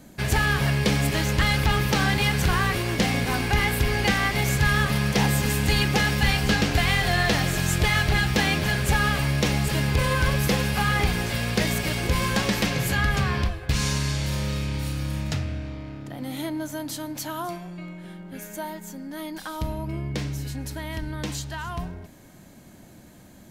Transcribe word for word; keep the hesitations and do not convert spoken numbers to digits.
Sind schon taub, das Salz in deinen Augen, zwischen Tränen und Staub.